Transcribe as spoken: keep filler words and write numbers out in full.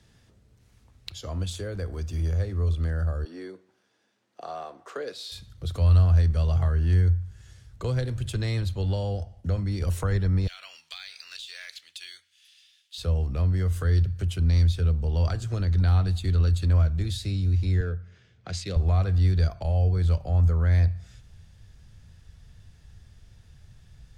So I'm going to share that with you. Hey, Rosemary, how are you? Um, Chris, what's going on? Hey, Bella, how are you? Go ahead and put your names below. Don't be afraid of me. I don't bite unless you ask me to. So don't be afraid to put your names here below. I just want to acknowledge you to let you know I do see you here. I see a lot of you that always are on the rant.